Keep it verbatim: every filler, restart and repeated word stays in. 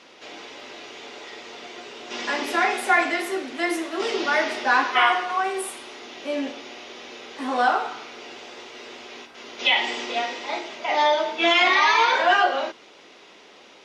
I'm sorry, sorry, there's a there's a really large background noise in hello? Yes. Yeah. Hello. Yeah.